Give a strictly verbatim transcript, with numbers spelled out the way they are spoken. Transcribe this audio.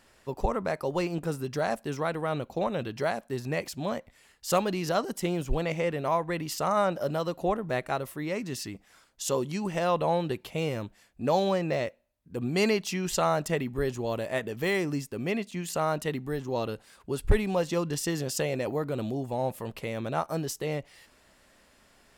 a quarterback are waiting because the draft is right around the corner. The draft is next month. Some of these other teams went ahead and already signed another quarterback out of free agency. So you held on to Cam, knowing that the minute you signed Teddy Bridgewater, at the very least, the minute you signed Teddy Bridgewater was pretty much your decision saying that we're going to move on from Cam. And I understand